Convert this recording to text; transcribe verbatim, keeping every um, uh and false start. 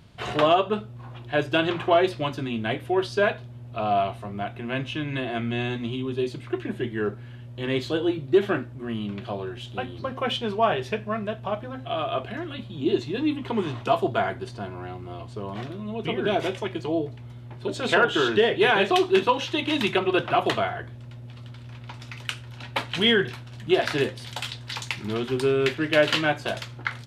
Club has done him twice, once in the Night Force set uh, from that convention, and then he was a subscription figure in a slightly different green color scheme. My, my question is why? Is Hit and Run that popular? Uh, apparently he is. He doesn't even come with his duffel bag this time around, though. So I don't know what's Weird. up with that. That's like his whole, his whole character. Shtick? Yeah, his whole, his whole shtick is he comes with a duffel bag. Weird. Yes, it is. And those are the three guys from that set.